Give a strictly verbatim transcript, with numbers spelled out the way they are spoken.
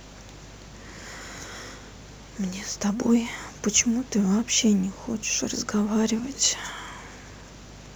Мне с тобой почему ты вообще не хочешь разговаривать?